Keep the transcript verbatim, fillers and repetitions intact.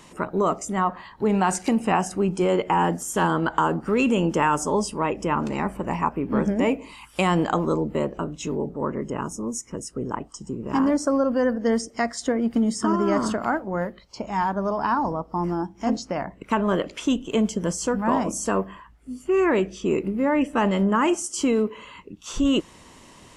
different looks. Now, we must confess we did add some uh, greeting dazzles right down there for the happy birthday, mm-hmm. and a little bit of jewel border dazzles because we like to do that. And there's a little bit of, there's extra, you can use some ah. of the extra artwork to add a little owl up on the edge there. Kind of let it peek into the circle. Right. So very cute, very fun, and nice to keep